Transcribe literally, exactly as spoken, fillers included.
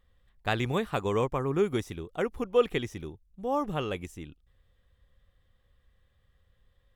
কালি মই সাগৰৰ পাৰলৈ গৈছিলো আৰু ফুটবল খেলিছিলোঁ। বৰ ভাল লাগিছিল।